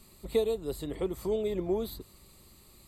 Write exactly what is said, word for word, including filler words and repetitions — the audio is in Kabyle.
Amek ara d-asen ḥulfu i lmut?